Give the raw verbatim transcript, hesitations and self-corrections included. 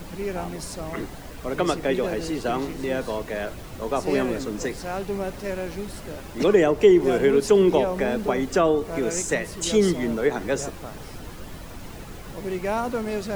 我哋今日繼續係思想呢一個嘅路加福音嘅信息。如果你有機會去到中國嘅貴州叫石天縣旅行嘅時候，